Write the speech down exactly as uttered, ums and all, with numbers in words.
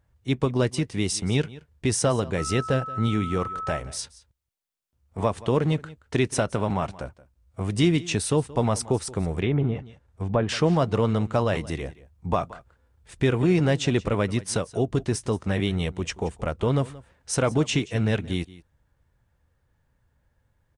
и поглотит весь мир, писала газета «Нью-Йорк Таймс». Во вторник, тридцатого марта, в девять часов по московскому времени, в Большом адронном коллайдере, БАК, впервые начали проводиться опыты столкновения пучков протонов с рабочей энергией